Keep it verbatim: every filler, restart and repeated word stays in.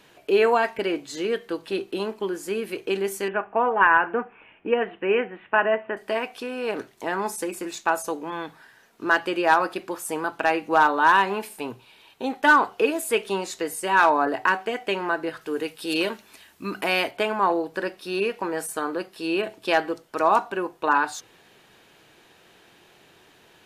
Eu acredito que, inclusive, ele seja colado e às vezes parece até que, eu não sei se eles passam algum material aqui por cima para igualar, enfim. Então, esse aqui em especial, olha, até tem uma abertura aqui, é, tem uma outra aqui, começando aqui, que é do próprio plástico.